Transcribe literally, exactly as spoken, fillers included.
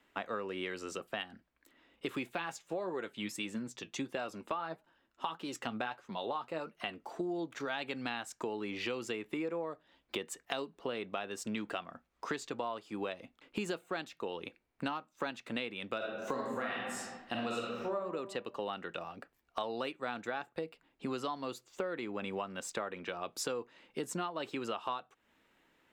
my early years as a fan. If we fast forward a few seasons to two thousand five, hockey's come back from a lockout, and cool Dragon Mask goalie José Theodore gets outplayed by this newcomer, Cristobal Huet. He's a French goalie, not French-Canadian, but from France, and was a prototypical underdog. A late-round draft pick, he was almost thirty when he won the starting job, so it's not like he was a hot